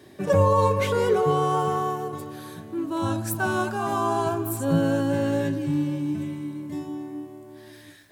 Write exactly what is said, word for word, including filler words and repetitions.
Drum schillat wachs der ganze